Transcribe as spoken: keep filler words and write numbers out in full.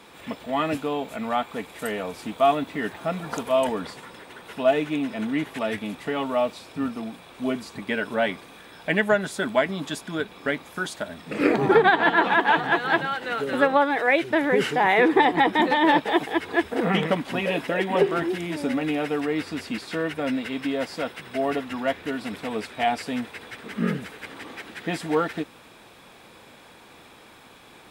Mukwonago and Rock Lake trails. He volunteered hundreds of hours flagging and reflagging trail routes through the woods to get it right. I never understood, why didn't you just do it right the first time? no, no, no. Because it wasn't right the first time. He completed thirty-one Birkies and many other races. He served on the A B S F Board of Directors until his passing. His work